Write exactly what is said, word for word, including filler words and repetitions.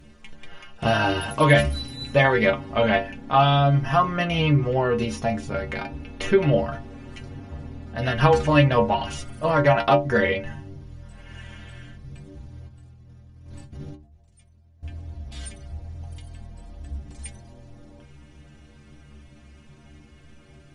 Uh, okay, there we go. Okay, um, how many more of these things do I got? Two more. And then hopefully no boss. Oh, I got an upgrade.